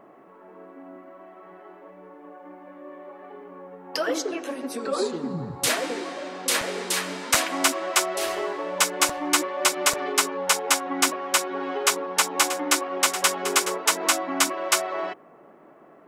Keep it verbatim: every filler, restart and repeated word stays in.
Точно продюсер.